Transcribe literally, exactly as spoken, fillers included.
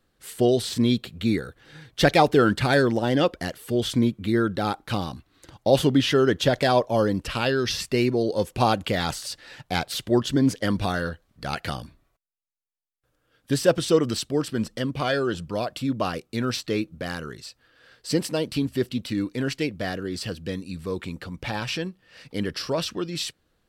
Full Sneak Gear. Check out their entire lineup at full sneak gear dot com. Also be sure to check out our entire stable of podcasts at sportsmans empire dot com. This episode of the Sportsman's Empire is brought to you by Interstate Batteries. Since nineteen fifty-two, Interstate Batteries has been evoking compassion and a trustworthy